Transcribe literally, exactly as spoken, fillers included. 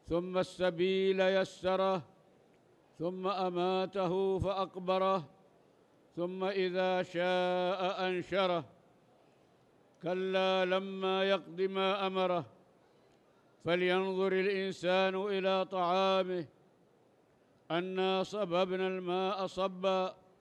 ثم السبيل يسره ثم أماته فأقبره ثم إذا شاء أنشره كلا لما يقض ما أمره فلينظر الإنسان إلى طعامه أنا صببنا الماء صبا